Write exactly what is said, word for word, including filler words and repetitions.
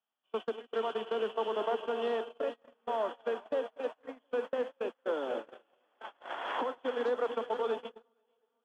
se priprema da izvede slobodno bacanje, precizno, šezdeset tri šezdeset. Hoće li Rebrača pogoditi